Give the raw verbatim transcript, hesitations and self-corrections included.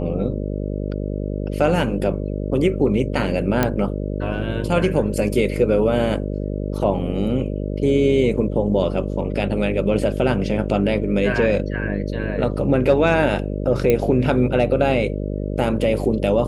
ของฝรั่งกับคนญี่ปุ่นนี่ต่างกันมากเนาะอ่เท่าที่าผมสังเกตคือแบบว่าของที่คุณพงษ์บอกครับของการทำงานกับบริษัทฝรั่งใช่ไหมครับตอนแรกเป็นแมเนใช่เจอร์ใช่ใช่แล้วก็เหมือนกับว่าโอเคคุณทำอะไรก็ได้ตามใจคุณแต่ว่า